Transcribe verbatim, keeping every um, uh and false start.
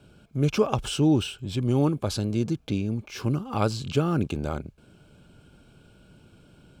مےٚ چھ افسوس ز میون پسندیدٕ ٹیم چھنہٕ از جان گنٛدان۔